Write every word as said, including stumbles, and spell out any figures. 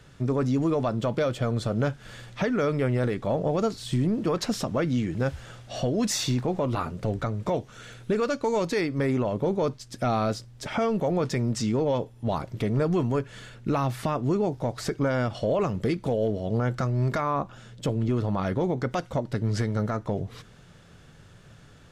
令到個議會個運作比較暢順呢。喺兩樣嘢嚟講，我覺得選咗七十位議員呢，好似嗰個難度更高。你覺得嗰個即係未來嗰個啊香港個政治嗰個環境呢，會唔會立法會嗰個角色呢，可能比過往呢更加重要，同埋嗰個嘅不確定性更加高？